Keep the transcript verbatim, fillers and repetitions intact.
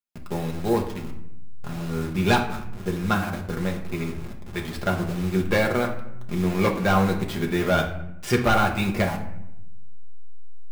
con voci al di là del mare, per me che registravo dall'Inghilterra in un lockdown che ci vedeva separati in casa.